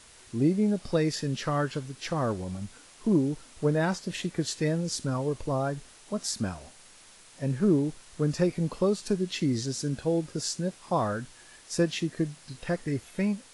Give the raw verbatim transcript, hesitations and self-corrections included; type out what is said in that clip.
leaving the place in charge of the charwoman, who, when asked if she could stand the smell, replied, "What smell?" and who, when taken close to the cheeses and told to sniff hard, said she could detect a faint